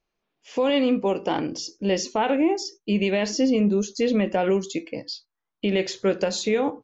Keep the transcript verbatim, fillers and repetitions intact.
Foren importants les fargues i diverses indústries metal·lúrgiques, i l'explotació